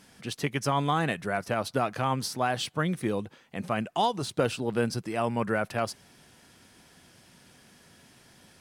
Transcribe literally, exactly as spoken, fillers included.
Just tickets online at drafthouse.com slash Springfield and find all the special events at the Alamo Drafthouse.